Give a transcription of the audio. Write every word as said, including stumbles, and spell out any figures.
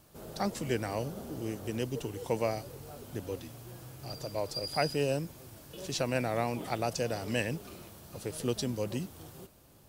Thankfully now, we've been able to recover the body. At about five A M, fishermen around alerted our men of a floating body.